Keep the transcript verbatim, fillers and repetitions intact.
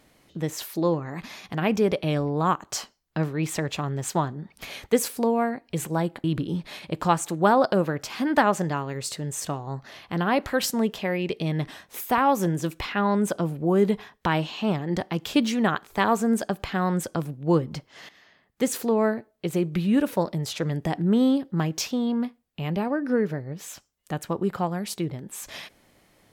this floor, and I did a lot of research on this one. This floor is like a baby. It cost well over ten thousand dollars to install, and I personally carried in thousands of pounds of wood by hand. I kid you not, thousands of pounds of wood. This floor is a beautiful instrument that me, my team, and our groovers, that's what we call our students,